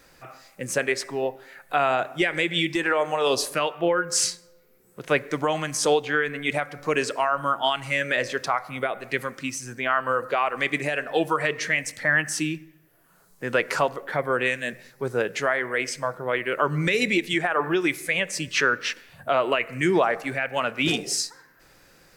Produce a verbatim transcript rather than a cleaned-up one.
in Sunday school. Uh, yeah, maybe you did it on one of those felt boards with like the Roman soldier, and then you'd have to put his armor on him as you're talking about the different pieces of the armor of God. Or maybe they had an overhead transparency. They'd like cover, cover it in and with a dry erase marker while you're doing it. Or maybe if you had a really fancy church uh, like New Life, you had one of these.